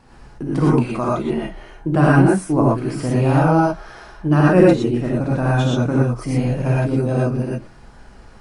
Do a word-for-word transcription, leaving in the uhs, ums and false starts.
druge godine. Danas u okviru serijala nagrađenih reportaža produkcije Radio Beograd.